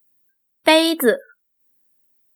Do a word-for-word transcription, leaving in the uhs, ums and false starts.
杯子